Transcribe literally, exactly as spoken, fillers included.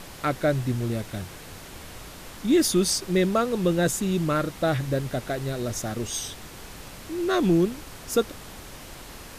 akan dimuliakan. Yesus memang mengasihi Marta dan kakaknya Lazarus. Namun, setelah